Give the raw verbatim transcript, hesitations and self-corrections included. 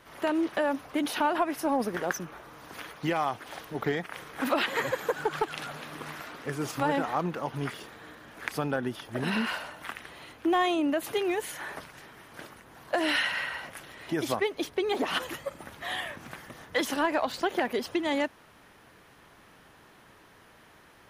Dann, äh, den Schal habe ich zu Hause gelassen. Ja, okay. Es ist Weil, heute Abend auch nicht sonderlich windig? Nein, das Ding ist... Äh, Hier ist ich, bin, ich bin ja... ja ich trage auch Strickjacke. Ich bin ja jetzt...